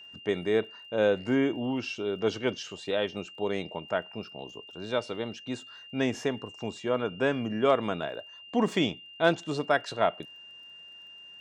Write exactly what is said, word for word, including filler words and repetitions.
depender uh, de os, uh, das redes sociais nos porem em contacto uns com os outros. E já sabemos que isso nem sempre funciona da melhor maneira. Por fim, antes dos ataques rápidos,